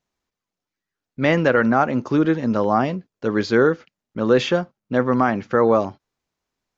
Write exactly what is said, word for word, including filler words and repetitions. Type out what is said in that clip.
Men that are not included in the line, the reserve, militia, never mind, farewell.